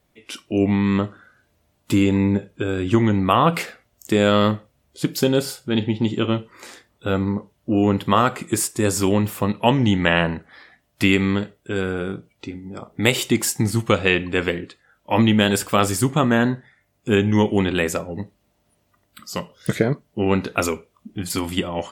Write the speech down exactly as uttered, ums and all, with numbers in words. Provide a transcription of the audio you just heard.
um den äh, jungen Mark, der siebzehn ist, wenn ich mich nicht irre. Ähm, und Mark ist der Sohn von Omni-Man, dem, äh, dem ja, mächtigsten Superhelden der Welt. Omni-Man ist quasi Superman, äh, nur ohne Laseraugen. So. Okay. Und also, so wie auch